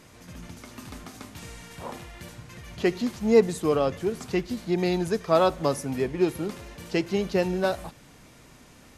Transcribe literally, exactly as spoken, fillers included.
Kekik niye bir sonra atıyoruz? Kekik yemeğinizi karartmasın diye, biliyorsunuz. Kekiğin kendine